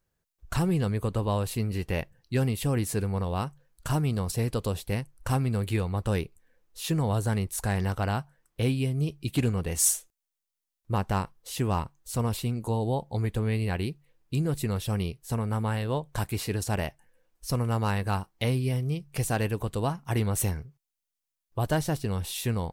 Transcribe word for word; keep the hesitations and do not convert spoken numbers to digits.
神の御言葉を信じて世に勝利する者は、神の生徒として神の義をまとい、主の技に仕えながら永遠に生きるのです。また、主はその信仰をお認めになり、命の書にその名前を書き記され、その名前が永遠に消されることはありません。私たちの主の